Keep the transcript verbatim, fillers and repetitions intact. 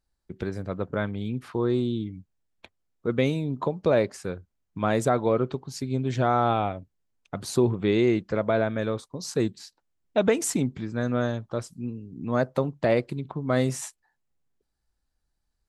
apresentada para mim foi, foi bem complexa, mas agora eu estou conseguindo já absorver e trabalhar melhor os conceitos. É bem simples, né? Não é, tá- não é tão técnico, mas